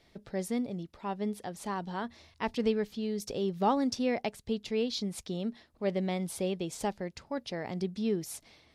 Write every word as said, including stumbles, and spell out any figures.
a prison in the province of Sabha after they refused a volunteer expatriation scheme where the men say they suffered torture and abuse.